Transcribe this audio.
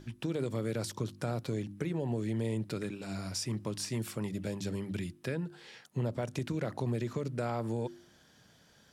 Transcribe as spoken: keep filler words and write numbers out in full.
Cultura dopo aver ascoltato il primo movimento della Simple Symphony di Benjamin Britten, una partitura, come ricordavo,